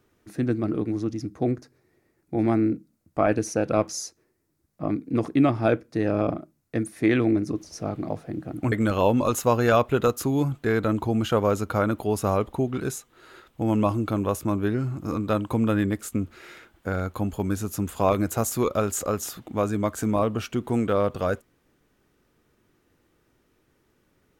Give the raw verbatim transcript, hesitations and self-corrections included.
findet man irgendwo so diesen Punkt, wo man beide Setups ähm, noch innerhalb der Empfehlungen sozusagen aufhängen kann. Und irgendein Raum als Variable dazu, der dann komischerweise keine große Halbkugel ist, wo man machen kann, was man will. Und dann kommen dann die nächsten äh, Kompromisse zum Fragen. Jetzt hast du als, als quasi Maximalbestückung da drei